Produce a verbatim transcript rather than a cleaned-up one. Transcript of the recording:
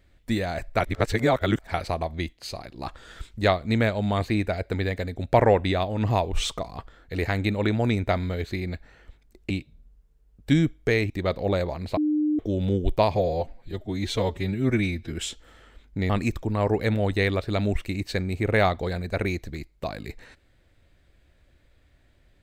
tie, että se aika lyhää saada vitsailla. Ja nimenomaan siitä, että mitenkä niin kuin parodia on hauskaa. Eli hänkin oli monin tämmöisiin tyyppeihtivät olevansa joku muu taho, joku isokin yritys, niin hän itkunauru emojeilla, sillä muski itse niihin reagoi ja niitä retweettaili.